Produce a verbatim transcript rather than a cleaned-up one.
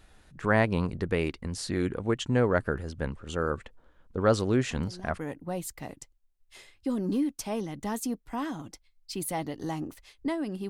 Dragging debate ensued, of which no record has been preserved. The resolutions... Elaborate after- waistcoat. "Your new tailor does you proud," she said at length, knowing he